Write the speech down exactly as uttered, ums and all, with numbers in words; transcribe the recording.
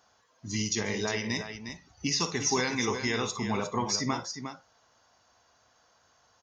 Villa Elaine hizo que fueran elogiados como la próxima